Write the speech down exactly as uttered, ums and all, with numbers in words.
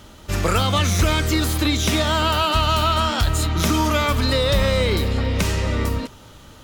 Провожать и встречать журавлей.